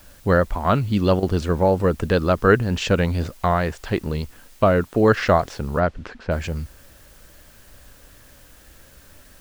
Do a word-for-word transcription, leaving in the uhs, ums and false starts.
whereupon he leveled his revolver at the dead leopard and, shutting his eyes tightly, fired four shots in rapid succession.